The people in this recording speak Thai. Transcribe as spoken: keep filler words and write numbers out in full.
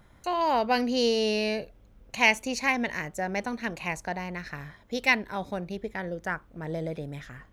ก็บางทีแคสที่ใช่มันอาจจะไม่ต้องทำแคสก็ได้นะคะพี่กันเอาคนที่พี่กันรู้จักมาเล่นเลยดีไหมคะ